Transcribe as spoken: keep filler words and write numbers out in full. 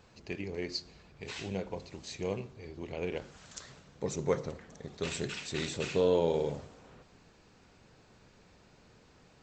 ministerio es eh, una construcción eh, duradera. Por supuesto, entonces se hizo todo